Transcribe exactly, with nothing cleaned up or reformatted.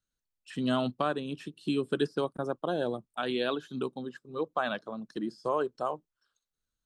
tinha um parente que ofereceu a casa pra ela. Aí ela estendeu o convite pro meu pai, né? Que ela não queria ir só e tal.